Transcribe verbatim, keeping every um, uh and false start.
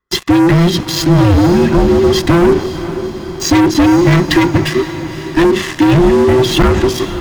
Fingers slowly hold still, sensing their temperature and feeling their surfaces.